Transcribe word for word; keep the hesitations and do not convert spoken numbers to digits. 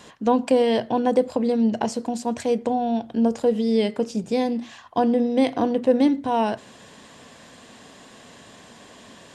Donc, euh, on a des problèmes à se concentrer dans notre vie euh, quotidienne. On ne met- on ne peut même pas